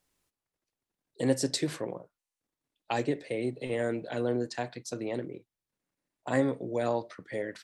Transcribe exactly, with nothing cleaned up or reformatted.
And it's a two for one. I get paid and I learn the tactics of the enemy. I'm well prepared